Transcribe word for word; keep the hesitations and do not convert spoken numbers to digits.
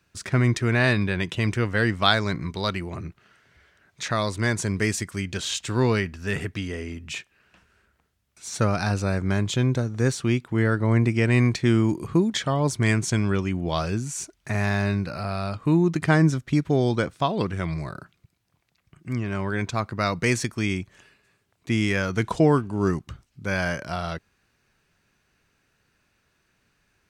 was coming to an end, and it came to a very violent and bloody one. Charles Manson basically destroyed the hippie age. So as I've mentioned, uh, this week we are going to get into who Charles Manson really was and uh, who the kinds of people that followed him were. You know, we're going to talk about basically the uh, the core group that uh,